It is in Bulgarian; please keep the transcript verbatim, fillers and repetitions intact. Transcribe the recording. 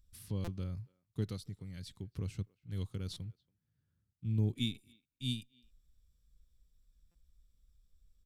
да, който аз никога няма си купя, просто защото не го харесвам. Но и, и